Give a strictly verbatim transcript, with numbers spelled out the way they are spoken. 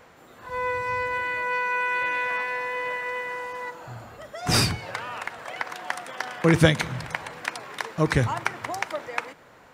What do you think? Okay.